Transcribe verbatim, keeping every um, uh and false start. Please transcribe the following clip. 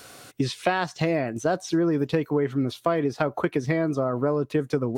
He's fast hands. That's really the takeaway from this fight, is how quick his hands are relative to the